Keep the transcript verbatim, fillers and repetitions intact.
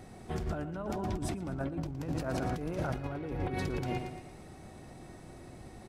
अर्नव और खुशी मनाली घूमने जा सकते हैं आने वाले एपिसोड में।